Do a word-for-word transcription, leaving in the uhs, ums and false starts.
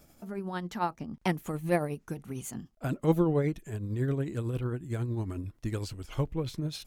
Everyone talking, and for very good reason. An overweight and nearly illiterate young woman deals with hopelessness